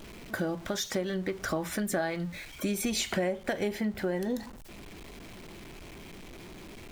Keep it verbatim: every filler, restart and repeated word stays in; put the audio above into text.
Körperstellen betroffen sein, die sich später eventuell